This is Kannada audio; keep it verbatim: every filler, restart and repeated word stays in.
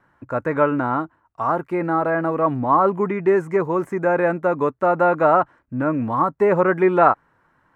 ಕತೆಗಳ್ನ ಆರ್ ಕೆ ನಾರಾಯಣ್ ಅವ್ರ ಮಾಲ್ಗುಡಿ ಡೇಸ್ಗೆ ಹೋಲ್ಸಿದಾರೆ ಅಂತ ಗೊತ್ತಾದಾಗ ನಂಗ್ ಮಾತೇ ಹೊರಡ್ಲಿಲ್ಲ.